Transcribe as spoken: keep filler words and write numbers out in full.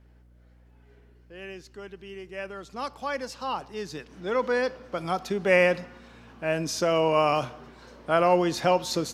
It is good to be together. It's not quite as hot, is it? A little bit, but not too bad. And so uh, that always helps us.